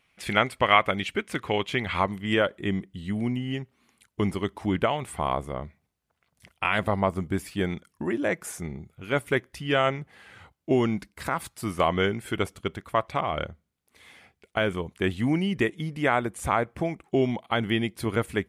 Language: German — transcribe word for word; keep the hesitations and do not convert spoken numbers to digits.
Finanzberater an die Spitze Coaching haben wir im Juni unsere Cool-Down-Phase. Einfach mal so ein bisschen relaxen, reflektieren und Kraft zu sammeln für das dritte Quartal. Also der Juni, der ideale Zeitpunkt, um ein wenig zu reflektieren,